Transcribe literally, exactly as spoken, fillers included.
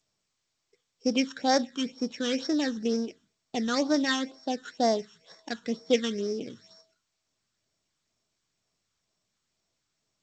He described the situation as being an overnight success after seven years.